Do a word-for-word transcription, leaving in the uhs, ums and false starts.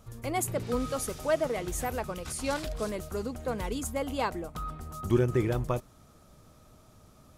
En este punto se puede realizar la conexión con el producto Nariz del Diablo. Durante gran parte